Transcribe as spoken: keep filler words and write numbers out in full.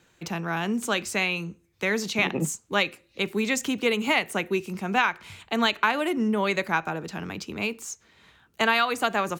ten runs, like saying there's a chance. Mm-hmm. Like if we just keep getting hits, like we can come back. And like I would annoy the crap out of a ton of my teammates. And I always thought that was a